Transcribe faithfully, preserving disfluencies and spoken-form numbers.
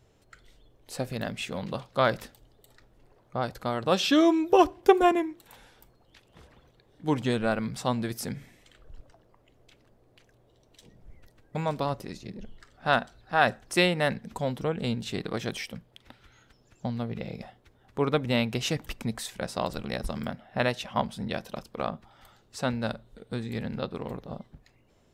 Səhv eləmişik onda. Qayıt. Qayıt qardaşım. Batdı mənim. Burgerlərim, sandviçim. Bundan daha tez gedirim. Hə, hə, C ilə kontrol eyni şeydir, başa düşdüm. Onda bir dəqiqə. Burada bir dəqiqə qəşəng piknik süfrəsi hazırlayacağım mən. Hələ ki, hamısını gətir at bura. Sən də öz yerində dur orada.